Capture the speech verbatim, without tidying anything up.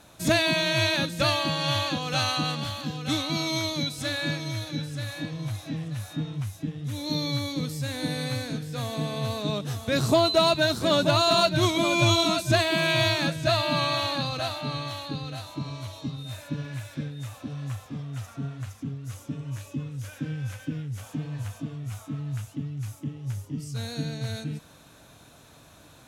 c'est dans l'âme, où c'est, où c'est dans, بخدا بخدا d'où c'est dans l'âme, c'est